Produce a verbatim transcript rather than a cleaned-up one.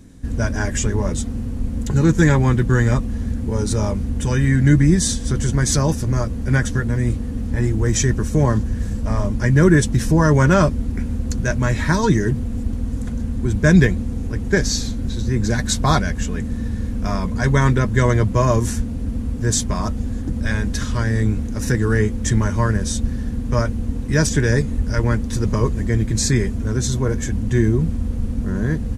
that actually was. Another thing I wanted to bring up was um, to all you newbies, such as myself, I'm not an expert in any, any way, shape, or form, um, I noticed before I went up that my halyard was bending like this. This is the exact spot, actually. Um, I wound up going above this spot and tying a figure eight to my harness. But yesterday, I went to the boat, and again, you can see it. Now, this is what it should do, all right?